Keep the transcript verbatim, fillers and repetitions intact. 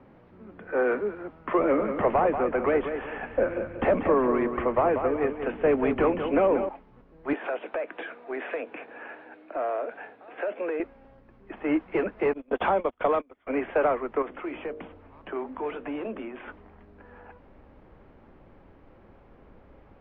Uh, pro- proviso, the great uh, temporary proviso, is to say we don't know. We suspect, we think. Uh, certainly, you see, in, in the time of Columbus, when he set out with those three ships to go to the Indies,